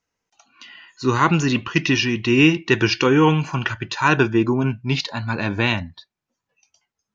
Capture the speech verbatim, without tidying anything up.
So haben Sie die britische Idee der Besteuerung von Kapitalbewegungen nicht einmal erwähnt.